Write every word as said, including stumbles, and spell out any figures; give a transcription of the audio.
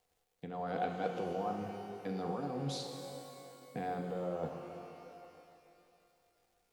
you know, I, I met the one in the rooms, and uh,